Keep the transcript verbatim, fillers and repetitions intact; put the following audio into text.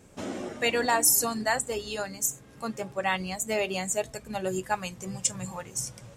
Pero las sondas de iones contemporáneas deberían ser tecnológicamente mucho mejores.